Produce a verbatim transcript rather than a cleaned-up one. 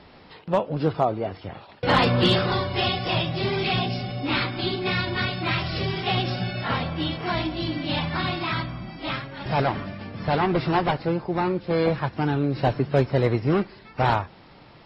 با اونجا فعالیت کرد. سلام سلام به شما بچه های خوبم که حتما الان نشستید پای تلویزیون و